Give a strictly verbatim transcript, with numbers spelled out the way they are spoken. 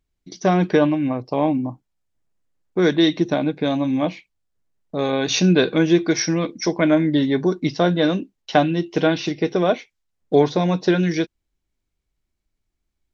İki tane planım var, tamam mı? Böyle iki tane planım var. Ee, şimdi öncelikle şunu, çok önemli bir bilgi bu. İtalya'nın kendi tren şirketi var. Ortalama tren ücreti